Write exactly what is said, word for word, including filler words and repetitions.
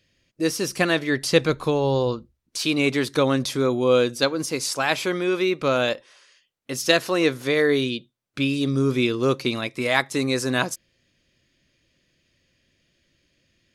This is kind of your typical teenagers go into a woods. I wouldn't say slasher movie, but it's definitely a very B movie looking. Like the acting isn't as